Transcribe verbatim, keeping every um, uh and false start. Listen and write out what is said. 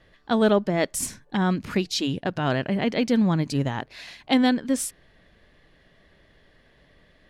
a little bit um, preachy about it. I, I, I didn't want to do that. And then this